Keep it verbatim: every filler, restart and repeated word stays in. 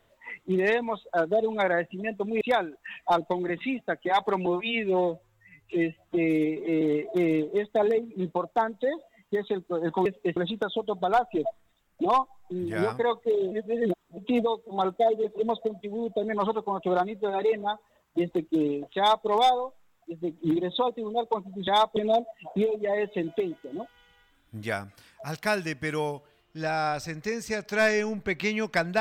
Y debemos uh, dar un agradecimiento muy especial al congresista que ha promovido este, eh, eh, esta ley importante, que es el, el congresista Soto Palacios, ¿no? Y ya. Yo creo que desde ese sentido, como alcaldes, hemos contribuido también nosotros con nuestro granito de arena, desde que se ha aprobado, desde que ingresó al Tribunal Constitucional Penal, y hoy ya es sentencia, ¿no? Ya. Alcalde, pero la sentencia trae un pequeño candado